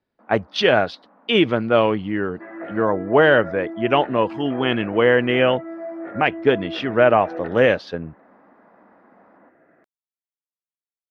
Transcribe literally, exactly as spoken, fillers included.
I just, even though you're you're aware of it, you don't know who, when, and where, Neil. My goodness, you read off the list, and